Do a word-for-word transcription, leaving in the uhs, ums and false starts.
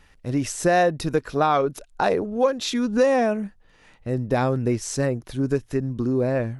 And he said to the clouds, I want you there. And down they sank through the thin blue air.